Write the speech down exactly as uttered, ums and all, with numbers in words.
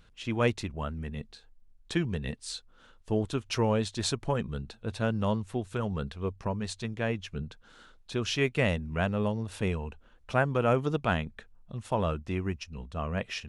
She waited one minute, two minutes, thought of Troy's disappointment at her non-fulfillment of a promised engagement, till she again ran along the field, clambered over the bank, and followed the original direction.